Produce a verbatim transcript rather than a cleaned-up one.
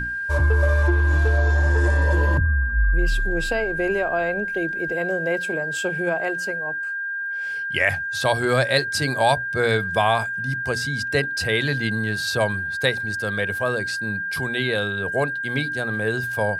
Hvis U S A vælger at angribe et andet NATO-land, så hører alting op. Ja, så hører alting op, øh, var lige præcis den talelinje, som statsminister Mette Frederiksen turnerede rundt i medierne med for